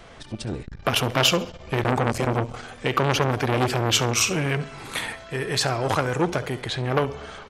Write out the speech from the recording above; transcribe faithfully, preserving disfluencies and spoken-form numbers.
Escúchale. Paso a paso, eh, van conociendo eh, cómo se materializan esos, eh, esa hoja de ruta que, que señaló